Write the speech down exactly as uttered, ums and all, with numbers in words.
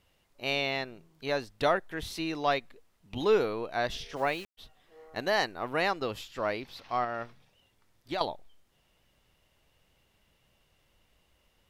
and he has darker sea-like blue as stripes, and then around those stripes are yellow.